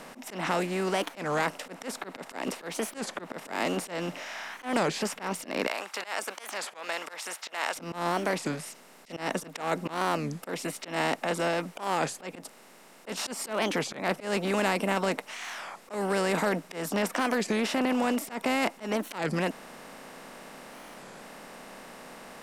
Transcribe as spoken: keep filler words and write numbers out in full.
and how you like interact with this group of friends versus this group of friends. And I don't know, it's just fascinating. Jeanette as a businesswoman versus Jeanette as a mom versus Jeanette as a dog mom versus Jeanette as a boss. Like, it's it's just so interesting. I feel like you and I can have like a really hard business conversation in one second, and then five minutes